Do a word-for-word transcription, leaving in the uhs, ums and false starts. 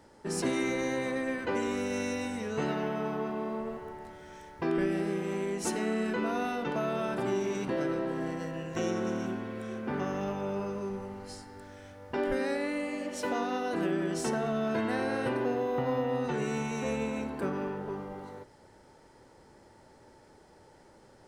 Here below, praise Him above, ye heavenly hosts. Praise Father, Son, and Holy Ghost.